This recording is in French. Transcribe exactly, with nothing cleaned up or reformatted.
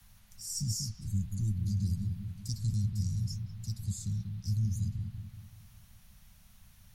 six rue Claude Bidonne, quatre-vingt-quinze, quatre cents, Arnouville.